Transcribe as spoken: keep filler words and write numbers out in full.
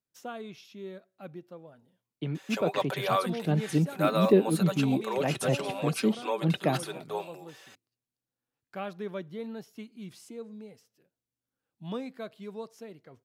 Im überkritischen Zustand sind Fluide irgendwie gleichzeitig flüssig und gasförmig.